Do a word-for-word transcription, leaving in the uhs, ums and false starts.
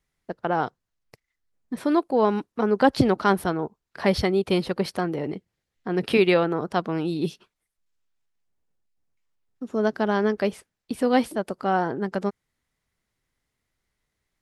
だから、その子は、あの、ガチの監査の会社に転職したんだよね。あの、給料の多分いい。そう、だから、なんかいす、忙しさとか、なんかど